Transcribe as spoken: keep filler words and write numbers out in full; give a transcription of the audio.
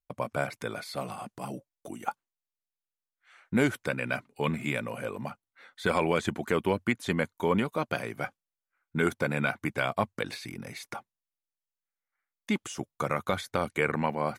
tapa päästellä salaa paukkuja. Nöyhtänenä on hieno helma. Se haluaisi pukeutua pitsimekkoon joka päivä. Nöyhtänenä pitää appelsiineista. Tipsukka rakastaa kermavaahtoa